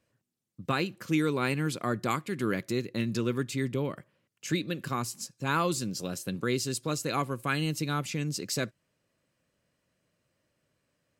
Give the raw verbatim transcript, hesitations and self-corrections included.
Bite Clear Aligners are doctor-directed and delivered to your door. Treatment costs thousands less than braces, plus they offer financing options, except